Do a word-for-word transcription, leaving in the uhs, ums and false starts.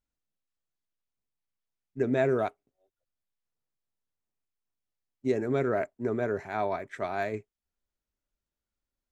No matter I, yeah, no matter I, no matter how I try,